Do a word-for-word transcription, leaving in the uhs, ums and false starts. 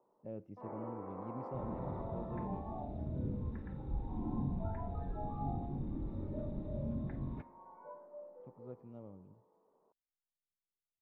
Evet, Instagram'dan da oluyor. yirmi saniye fazla geliyor. Çok güzel filmler var hocam.